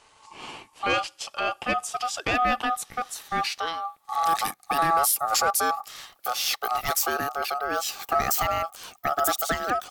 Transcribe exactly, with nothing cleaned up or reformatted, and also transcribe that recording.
Vielleicht äh, kannst du dich einmal ganz kurz vorstellen. Okay, mein Name ist Uwe Schulze. Ich bin jetzt durch und durch Gymnasiallehrer und bin sechzig Jahre alt.